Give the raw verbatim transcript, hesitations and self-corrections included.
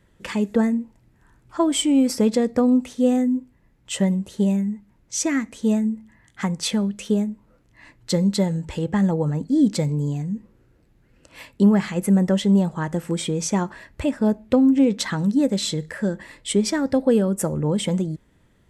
开端。后续随着冬天、春天、夏天和秋天，整整陪伴了我们一整年。因为孩子们都是念华德福学校，配合冬日长夜的时刻，学校都会有走螺旋的仪